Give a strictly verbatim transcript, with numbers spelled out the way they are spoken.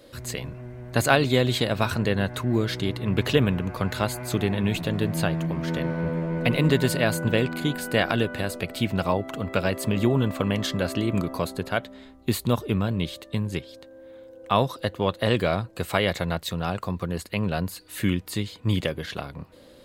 achtzehn. Das alljährliche Erwachen der Natur steht in beklemmendem Kontrast zu den ernüchternden Zeitumständen. Ein Ende des Ersten Weltkriegs, der alle Perspektiven raubt und bereits Millionen von Menschen das Leben gekostet hat, ist noch immer nicht in Sicht. Auch Edward Elgar, gefeierter Nationalkomponist Englands, fühlt sich niedergeschlagen.